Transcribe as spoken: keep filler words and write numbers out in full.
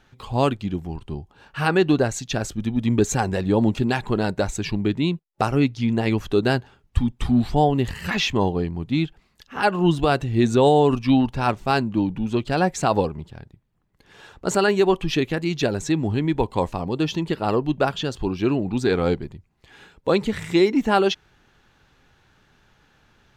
کار گیر آورد و همه دو دستی چسبیده بودیم به صندلیامون که نکنه دستشون بدیم. برای گیر نیافتادن تو طوفان خشم آقای مدیر هر روز باید هزار جور ترفند و دوز و کلک سوار میکردیم. مثلا یه بار تو شرکت یه جلسه مهمی با کارفرما داشتیم که قرار بود بخشی از پروژه رو اون روز ارائه بدیم. با اینکه خیلی تلاش